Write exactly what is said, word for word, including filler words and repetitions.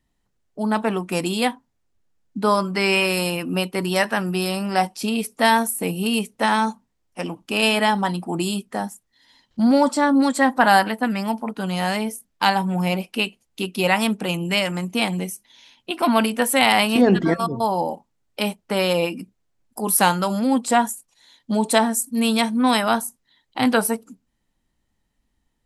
una peluquería donde metería también las chistas, cejistas, peluqueras, manicuristas, muchas, muchas para darles también oportunidades a las mujeres que, que quieran emprender, ¿me entiendes? Y como ahorita se han Sí, entiendo. estado este, cursando muchas, muchas niñas nuevas, entonces